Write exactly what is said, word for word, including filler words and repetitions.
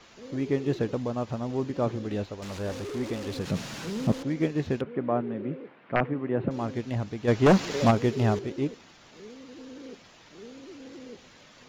Quick entry setup बना था ना, वो भी काफ़ी बढ़िया सा बना था यहाँ पे क्विक एंट्री सेटअप। अब क्विक एंट्री सेटअप के बाद में भी काफ़ी बढ़िया सा मार्केट ने यहाँ पे क्या किया, मार्केट ने यहाँ पे एक